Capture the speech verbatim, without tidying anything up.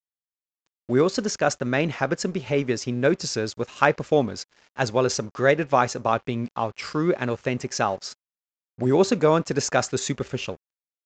We also discussed the main habits and behaviors he notices with high performers, as well as some great advice about being our true and authentic selves. We also go on to discuss the superficial,